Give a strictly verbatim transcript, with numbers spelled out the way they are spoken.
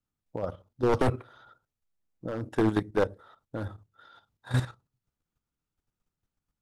Var. Doğru. Yani tebrikler. Heh.